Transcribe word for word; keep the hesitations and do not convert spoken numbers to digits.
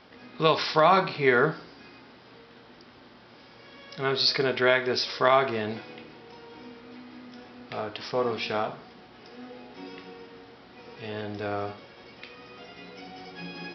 a little frog here. And I'm just going to drag this frog in uh, to Photoshop. And uh,